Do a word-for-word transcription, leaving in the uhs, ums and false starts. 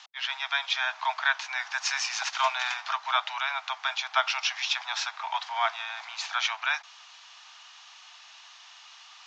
Jeżeli nie będzie konkretnych decyzji ze strony prokuratury, no to będzie także oczywiście wniosek o odwołanie ministra Ziobry.